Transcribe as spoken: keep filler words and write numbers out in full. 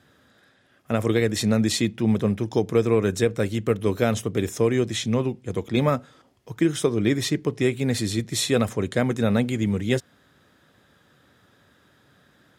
Αναφορικά για τη συνάντησή του με τον Τούρκο πρόεδρο Ρετζέπ Ταγίπ Ερντογάν στο περιθώριο της Συνόδου για το κλίμα, ο κ. Χριστοδουλίδης είπε ότι έγινε συζήτηση αναφορικά με την ανάγκη δημιουργίας